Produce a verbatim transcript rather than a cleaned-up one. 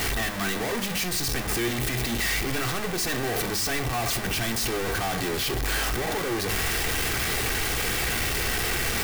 and money. Why would you choose to spend thirty, fifty, even one hundred percent more for the same parts from a chain store or car dealership? Rock Auto is a